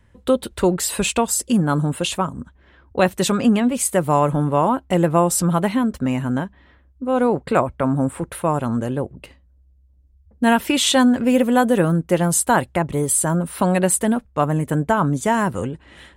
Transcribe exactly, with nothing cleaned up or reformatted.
Fotot togs förstås innan hon försvann, och eftersom ingen visste var hon var eller vad som hade hänt med henne var det oklart om hon fortfarande låg. När affischen virvlade runt i den starka brisen fångades den upp av en liten dammdjävul